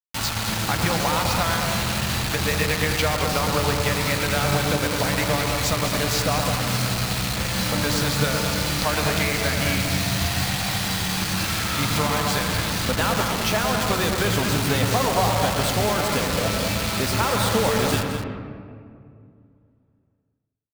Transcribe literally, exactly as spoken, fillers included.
I feel last time that they did a good job of not really getting into that with him and biting on some of his stuff. But this is the part of the game that he, he thrives in. But now the challenge for the officials as they huddle up at the scores table is how to score. Is it